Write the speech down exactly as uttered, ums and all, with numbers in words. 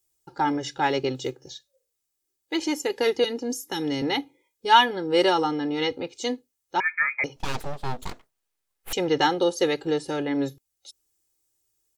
karmaşık hale gelecektir. beş S ve kalite yönetim sistemlerine yarının veri alanlarını yönetmek için daha ihtiyacımız olacak. Şimdiden dosya ve klasörlerimizi